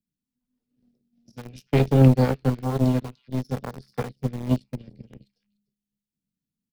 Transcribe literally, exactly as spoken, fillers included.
Seine späteren Werke wurden jedoch dieser Auszeichnung nicht mehr gerecht.